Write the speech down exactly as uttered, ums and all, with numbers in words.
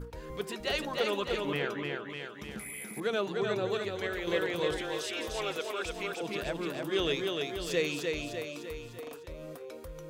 But today we're going to look at Mary. We're going to we're going to look at Mary a little closer. She's one of the first people to ever really say